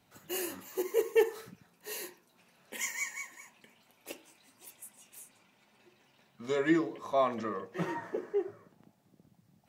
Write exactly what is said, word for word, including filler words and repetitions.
The real hunter.